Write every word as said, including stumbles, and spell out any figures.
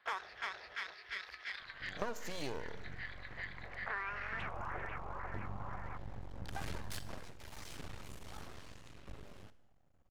No fear.